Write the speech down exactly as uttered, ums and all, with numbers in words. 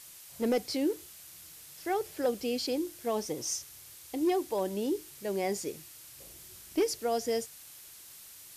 Number two, throat flotation process. အမြုပ်ပေါ်နီးလုပ်ငန်းစဉ်. This process